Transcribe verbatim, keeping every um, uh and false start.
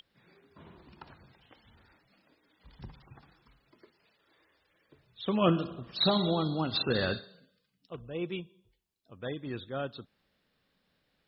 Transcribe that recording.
Someone, someone once said, a baby, a baby is God's